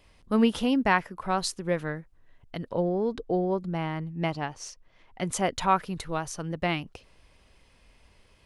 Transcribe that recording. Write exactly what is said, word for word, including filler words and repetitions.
When we came back across the river, an old, old man met us and sat talking to us on the bank.